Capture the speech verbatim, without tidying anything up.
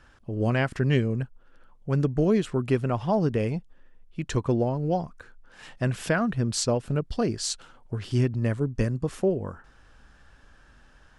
One afternoon, when the boys were given a holiday, he took a long walk, and found himself in a place where he had never been before.